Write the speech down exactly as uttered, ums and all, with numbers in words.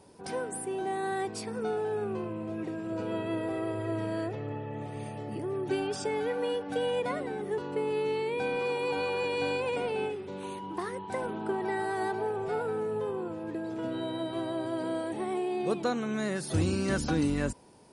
तन में सुइया सुइया